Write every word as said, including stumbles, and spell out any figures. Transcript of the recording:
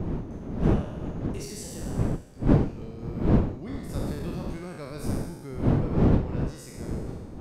Est-ce que ça fait mal? euh, Oui, ça fait d'autant plus mal qu'en fait, c'est fou que, euh, on l'a dit, c'est que